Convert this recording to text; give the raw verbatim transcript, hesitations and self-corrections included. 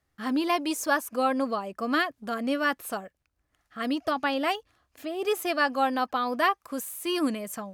हामीलाई विश्वास गर्नुभएकोमा धन्यवाद सर। हामी तपाईँलाई फेरि सेवा गर्न पाउँदा खुसी हुनेछौँ।